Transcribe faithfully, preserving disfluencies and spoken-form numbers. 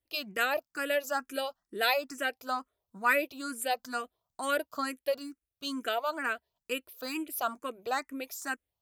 की dark colour जातलो light जातलो वायट यूज जातलो ऑर खंय तरी पिंका वांगडा एक फेंट सामको ब्लॅक मिक्स जात